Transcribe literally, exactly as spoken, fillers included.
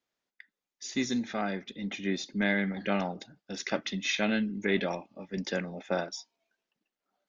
Season five introduced Mary McDonnell as Captain Shannon Radar of Internal Affairs.